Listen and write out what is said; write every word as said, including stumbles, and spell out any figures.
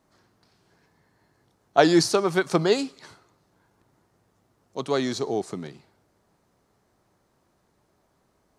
I use some of it for me, or do I use it all for me?